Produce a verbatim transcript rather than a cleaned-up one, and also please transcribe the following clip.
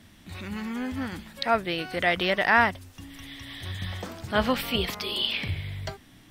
Mm-hmm. That would be a good idea to add. Level fifty.